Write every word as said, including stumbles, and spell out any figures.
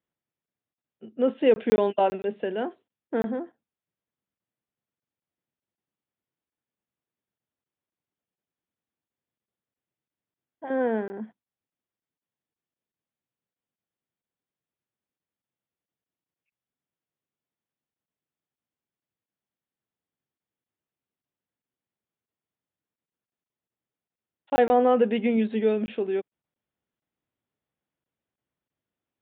N nasıl yapıyor onlar mesela? Hı hı. He. Hayvanlar da bir gün yüzü görmüş oluyor.